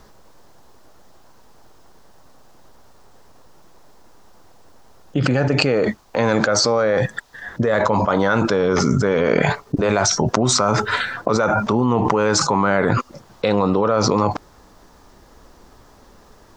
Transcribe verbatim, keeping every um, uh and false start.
Y fíjate que en el caso de, de acompañantes de, de las pupusas, o sea, tú no puedes comer en Honduras una